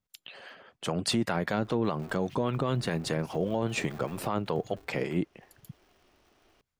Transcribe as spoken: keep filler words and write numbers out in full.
總之大家都能夠乾乾淨淨好安全咁返到屋企